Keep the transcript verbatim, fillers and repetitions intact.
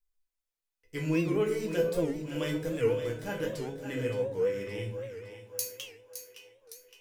imwe iguru rya ithatu maita mirongo itandatu ni mirongo iri